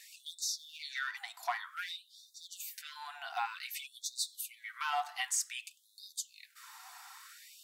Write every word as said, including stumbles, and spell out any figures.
You're an inquiry. Phone uh, a few inches from your mouth and speak